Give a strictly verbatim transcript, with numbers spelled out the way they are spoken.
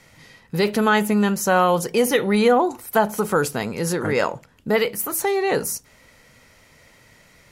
victimizing themselves. Is it real? That's the first thing. Is it real? But it's, let's say it is.